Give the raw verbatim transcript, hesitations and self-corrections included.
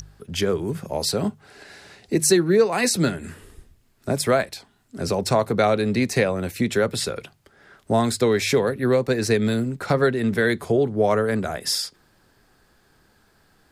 Jove also. It's a real ice moon. That's right, as I'll talk about in detail in a future episode. Long story short, Europa is a moon covered in very cold water and ice.